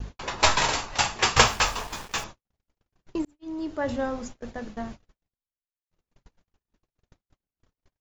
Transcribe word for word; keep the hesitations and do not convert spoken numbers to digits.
Извини, пожалуйста, тогда.